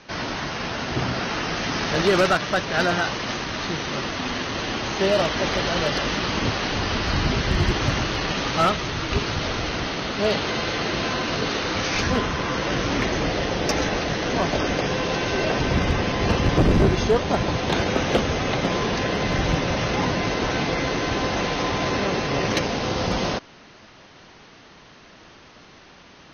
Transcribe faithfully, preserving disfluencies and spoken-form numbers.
هجي بدك طق على سيارة طقت عليها ها؟ ايه الشرطة